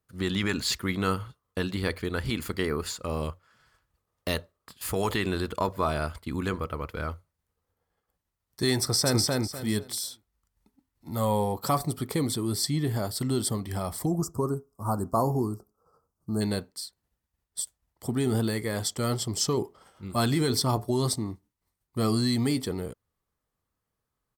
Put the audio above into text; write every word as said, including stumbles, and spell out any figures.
vi alligevel screener alle de her kvinder helt forgæves, og at fordelene lidt opvejer de ulemper, der måtte være. Det er interessant, interessant fordi at når Kræftens Bekæmpelse er ude at sige det her, så lyder det som, de har fokus på det, og har det i baghovedet, men at problemet heller ikke er større end som så, mm. og alligevel så har Brodersen været ude i medierne